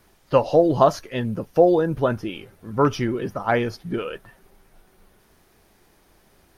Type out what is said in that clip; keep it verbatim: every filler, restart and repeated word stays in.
The whole husk and the full in plenty, virtue is the highest good.